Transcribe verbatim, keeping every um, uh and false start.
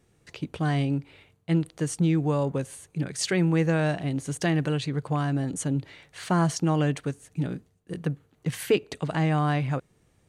keep playing in this new world with, you know, extreme weather and sustainability requirements and fast knowledge with, you know, the effect of A I, how